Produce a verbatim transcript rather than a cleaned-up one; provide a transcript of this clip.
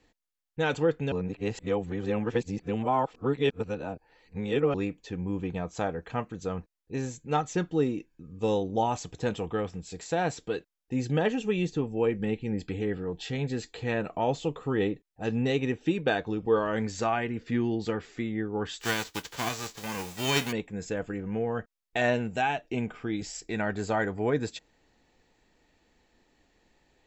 Now it's worth noting the case of that a leap to moving outside our comfort zone is not simply the loss of potential growth and success, but these measures we use to avoid making these behavioral changes can also create a negative feedback loop where our anxiety fuels our fear or stress, which causes us to want to avoid making this effort even more, and that increase in our desire to avoid this